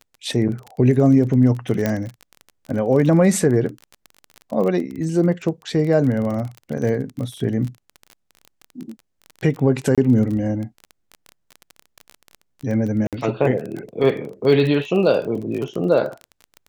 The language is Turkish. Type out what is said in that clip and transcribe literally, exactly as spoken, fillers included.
şey holigan yapım yoktur yani. Hani oynamayı severim. Ama böyle izlemek çok şey gelmiyor bana. Böyle nasıl söyleyeyim. Pek vakit ayırmıyorum yani. Bilemedim yani. Kanka, öyle diyorsun da öyle diyorsun da